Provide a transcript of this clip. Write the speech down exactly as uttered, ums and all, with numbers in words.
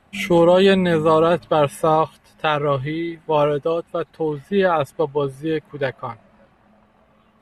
شورای نظارت بر ساخت، طراحی، واردات و توزیع اسباب بازی کودکان